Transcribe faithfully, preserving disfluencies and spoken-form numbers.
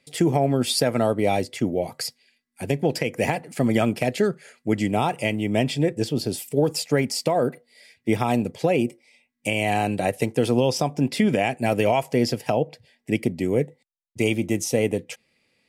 Two homers, seven R B Is, two walks. I think we'll take that from a young catcher. Would you not? And you mentioned it. This was his fourth straight start behind the plate. And I think there's a little something to that. Now, the off days have helped that he could do it. Davey did say that